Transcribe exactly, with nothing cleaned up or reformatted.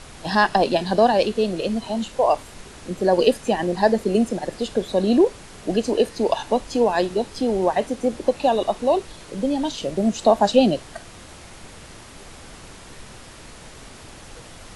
ها يعني هدور على ايه تاني؟ لان الحياه مش بتقف. انت لو وقفتي عن الهدف اللي انت ما عرفتيش توصلي له، وجيتي وقفتي واحبطتي وعيطتي وقعدتي تبكي على الاطلال، الدنيا ماشيه، الدنيا مش هتقف عشانك.